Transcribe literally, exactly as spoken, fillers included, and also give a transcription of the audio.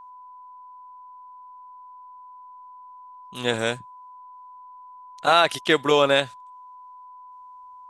Aham. Ah, que quebrou, né?